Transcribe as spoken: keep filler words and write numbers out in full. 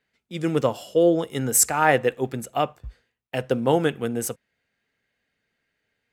even with a hole in the sky that opens up at the moment when this